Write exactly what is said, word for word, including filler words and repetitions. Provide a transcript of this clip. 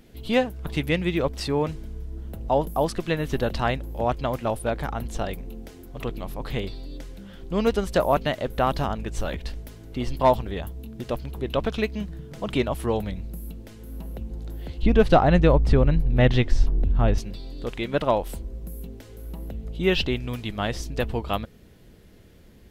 Hier aktivieren wir die Option Ausgeblendete Dateien, Ordner und Laufwerke anzeigen und drücken auf OK. Nun wird uns der Ordner App Data angezeigt. Diesen brauchen wir. Wir, doppel wir doppelklicken und gehen auf Roaming. Hier dürfte eine der Optionen Magics heißen. Dort gehen wir drauf. Hier stehen nun die meisten der Programme